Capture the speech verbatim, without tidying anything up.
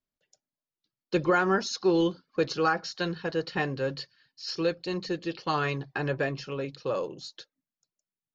The grammar school which Laxton had attended slipped into decline and eventually closed.